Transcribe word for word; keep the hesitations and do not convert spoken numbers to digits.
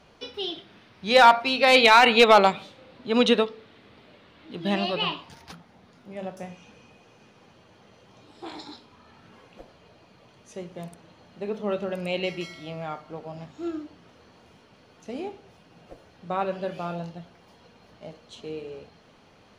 ये आप ही का है यार, ये वाला, ये मुझे दो, ये बहन को दो, ये वाला पेन सही पेन। देखो थोड़े थोड़े मेले भी किए हैं आप लोगों ने, सही है। बाल अंदर, बाल अंदर, अच्छे।